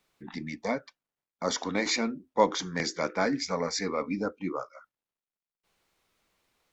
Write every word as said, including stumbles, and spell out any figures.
En intimitat, es coneixen pocs més detalls de la seva vida privada.